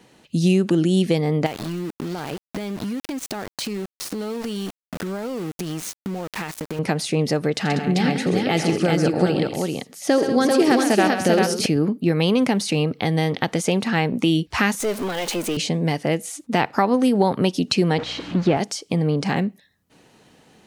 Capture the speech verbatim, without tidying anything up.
you believe in and that you like, then you can start to slowly grow these more passive income streams over time naturally as you grow your audience. audience. So, so once so you have once set up those set up two, your main income stream, and then at the same time, the passive monetization methods that probably won't make you too much yet in the meantime,